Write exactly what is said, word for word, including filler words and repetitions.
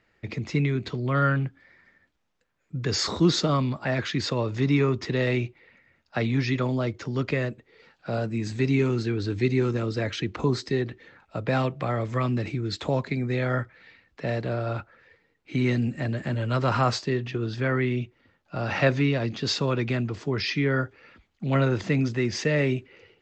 I continue to learn. B'schusam, I actually saw a video today. I usually don't like to look at uh, these videos. There was a video that was actually posted about Bar Avram that he was talking there, that uh, he and, and, and another hostage, it was very uh, heavy. I just saw it again before Shir. One of the things they say